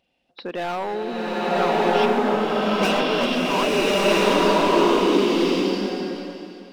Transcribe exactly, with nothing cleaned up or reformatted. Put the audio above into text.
Natural, não. Tem algum outro nome?